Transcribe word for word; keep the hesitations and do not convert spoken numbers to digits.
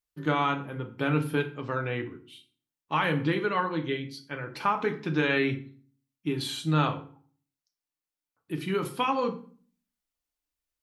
of God and the benefit of our neighbors. I am David Arley Gates, and our topic today is snow. If you have followed